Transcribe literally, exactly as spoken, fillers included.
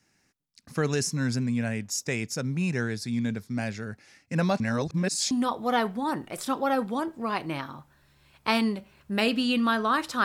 For listeners in the United States, a meter is a unit of measure in a much narrower... It's not what I want. It's not what I want right now. And maybe in my lifetime,